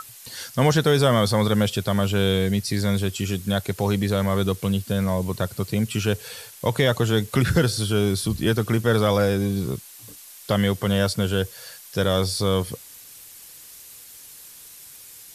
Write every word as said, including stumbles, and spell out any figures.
No môže to byť zaujímavé, samozrejme ešte tam má, že mid-season, že čiže nejaké pohyby zaujímavé doplniť ten, alebo takto tým, čiže OK, akože Clippers, že sú, je to Clippers, ale tam je úplne jasné, že teraz v